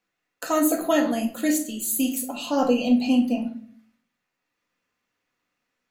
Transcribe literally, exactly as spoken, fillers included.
Consequently, Christy seeks a hobby in painting.